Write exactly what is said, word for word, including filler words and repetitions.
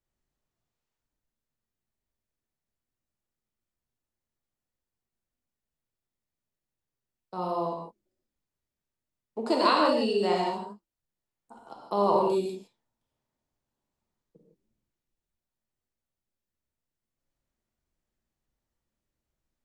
اه، ممكن اعمل. اه، قوليلي.